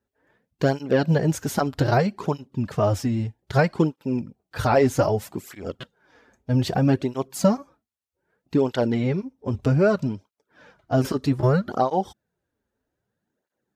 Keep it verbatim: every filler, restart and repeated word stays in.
dann werden da insgesamt drei Kunden quasi, drei Kundenkreise aufgeführt. Nämlich einmal die Nutzer, die Unternehmen und Behörden. Also die wollen auch